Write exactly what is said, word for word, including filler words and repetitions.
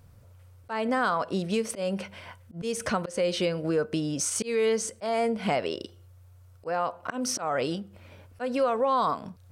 By now, if you think this conversation will be serious and heavy, well, I'm sorry, but you are wrong.